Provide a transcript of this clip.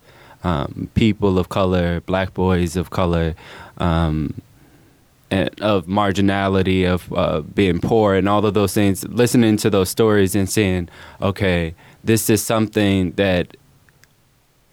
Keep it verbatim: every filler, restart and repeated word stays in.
um, people of color, black boys of color, um, and of marginality, of uh, being poor, and all of those things, listening to those stories and saying, okay, this is something that